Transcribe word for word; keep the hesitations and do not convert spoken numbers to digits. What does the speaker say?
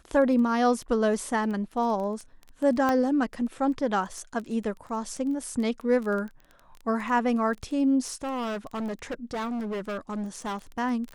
Thirty miles below Salmon Falls, the dilemma confronted us of either crossing the Snake River or having our team starve on the trip down the river on the south bank.